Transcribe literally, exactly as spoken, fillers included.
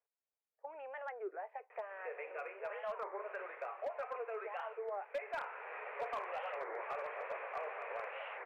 พรุ่งนี้มันวันหยุดราชการ venga venga venga otra fuerza telúrica otra fuerza telúrica venga